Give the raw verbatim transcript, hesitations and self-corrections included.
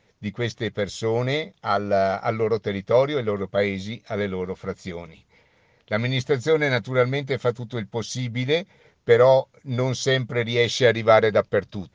di queste persone al, al loro territorio, ai loro paesi, alle loro frazioni. L'amministrazione naturalmente fa tutto il possibile, però non sempre riesce ad arrivare dappertutto.